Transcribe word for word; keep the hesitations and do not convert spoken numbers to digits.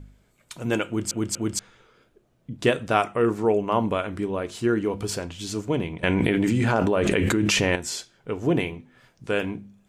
And then it would would would get that overall number and be like, here are your percentages of winning. And, and if you had like a good chance of winning, then